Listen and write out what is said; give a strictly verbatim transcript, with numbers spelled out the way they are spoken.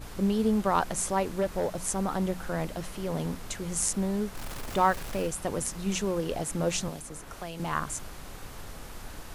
The meeting brought a slight ripple of some undercurrent of feeling to his smooth, dark face that was usually as motionless as a clay mask.